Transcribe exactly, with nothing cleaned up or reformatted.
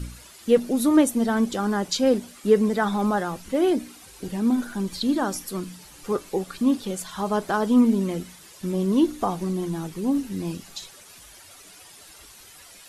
եւ ուզում ես նրան ճանաչել եւ նրա համար ապրել, ուրեմն խնդրիր Աստծուն, որ օգնի քեզ հավատարիմ լինել մենիկ պահ ունենալու մեջ։